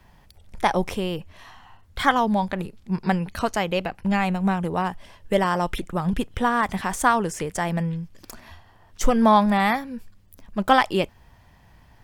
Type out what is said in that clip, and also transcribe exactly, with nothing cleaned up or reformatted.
แต่โอเคถ้าเรามองกันอีกมันเข้าใจได้แบบง่ายมากๆเลยว่าเวลาเราผิดหวังผิดพลาดนะคะเศร้าหรือเสียใจมันชวนมองนะมันก็ละเอียด